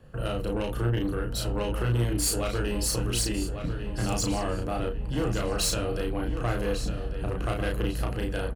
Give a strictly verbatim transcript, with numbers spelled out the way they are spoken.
uh, the Royal Caribbean group. So Royal Caribbean, Celebrity, Silversea, and Azamara. About a year ago or so, they went private, have a private equity company that